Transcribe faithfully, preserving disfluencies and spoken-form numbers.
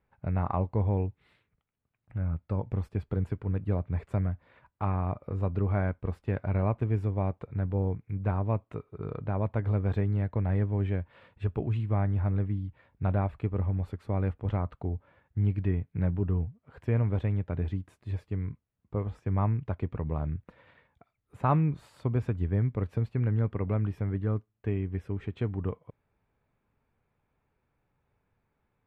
na alkohol. To prostě z principu dělat nechceme. A za druhé prostě relativizovat nebo dávat, dávat takhle veřejně jako najevo, že, že používání hanlivý nadávky pro homosexuály je v pořádku, nikdy nebudu. Chci jenom veřejně tady říct, že s tím prostě mám taky problém. Sám sobě se divím, proč jsem s tím neměl problém, když jsem viděl ty vysoušeče budo-